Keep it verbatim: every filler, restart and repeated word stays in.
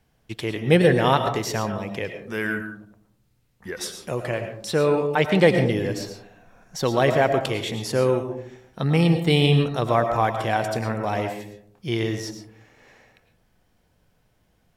educated. Maybe they're not, but they sound like it. They're, yes. Okay, so I think I can do this. So life application. So a main theme of our podcast and our life is